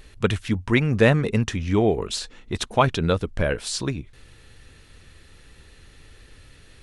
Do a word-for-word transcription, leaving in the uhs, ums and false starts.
But if you bring them into yours, it's quite another pair of sleeves.